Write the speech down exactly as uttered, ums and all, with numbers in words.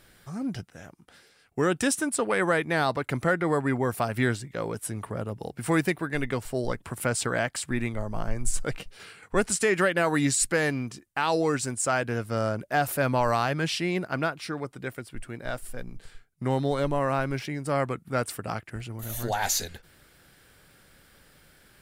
onto them. We're a distance away right now, but compared to where we were five years ago, it's incredible. Before you think we're going to go full like Professor X reading our minds, like we're at the stage right now where you spend hours inside of an fMRI machine. I'm not sure what the difference between F and normal M R I machines are, but that's for doctors or whatever. Flaccid.